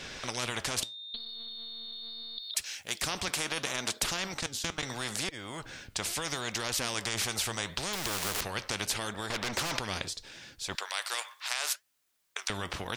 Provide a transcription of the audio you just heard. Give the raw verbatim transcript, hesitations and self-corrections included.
A letter to customers. A complicated and time-consuming review to further address allegations from a Bloomberg report that its hardware had been compromised. Supermicro has the report.